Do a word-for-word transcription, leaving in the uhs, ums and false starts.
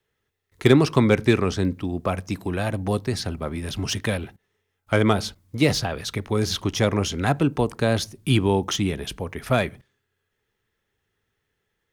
Queremos convertirnos en tu particular bote salvavidas musical. Además, ya sabes que puedes escucharnos en Apple Podcast, iVoox y en Spotify.